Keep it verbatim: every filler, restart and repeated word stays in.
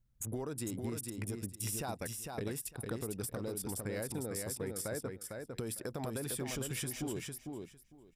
В городе, в городе есть где-то десяток, десяток рестиков, которые доставляют самостоятельно со своих сайтов. То есть эта модель все еще существует.